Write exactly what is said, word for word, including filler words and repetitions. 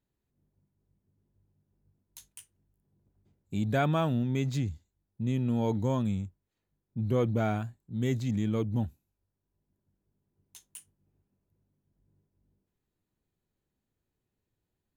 Ìdá márùn-ún méjì nínú ọgọ́rin dọ́gba méjìlélọ́gbọ̀n.